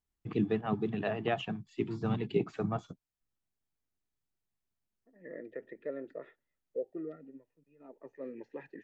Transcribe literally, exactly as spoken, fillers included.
مشاكل بينها وبين الأهلي عشان تسيب الزمالك يكسب مثلا. انت بتتكلم صح. هو كل واحد المفروض يلعب اصلا لمصلحه